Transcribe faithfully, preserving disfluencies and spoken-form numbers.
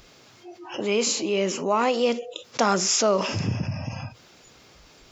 This is why it does so.